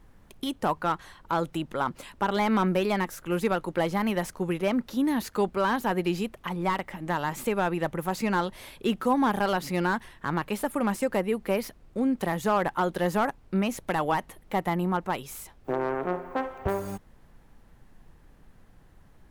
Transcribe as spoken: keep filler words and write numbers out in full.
i toca el tible. Parlem amb ell en exclusiva al Coplejant i descobrirem quines coples ha dirigit al llarg de la seva vida professional i com es relaciona amb aquesta formació que diu que és un tresor, el tresor més preuat que tenim al país.